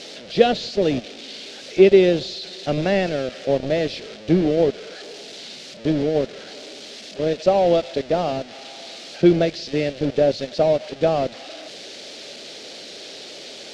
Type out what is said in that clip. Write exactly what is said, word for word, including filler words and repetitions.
justly, it is a manner or measure, due order, due order. Well, it's all up to God who makes it in, who doesn't. It's all up to God